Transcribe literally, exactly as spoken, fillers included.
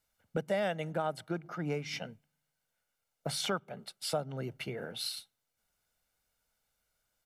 But then in God's good creation, a serpent suddenly appears.